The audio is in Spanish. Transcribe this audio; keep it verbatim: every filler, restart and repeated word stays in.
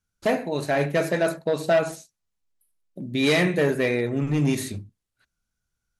O sea, hay que hacer las cosas bien desde un inicio.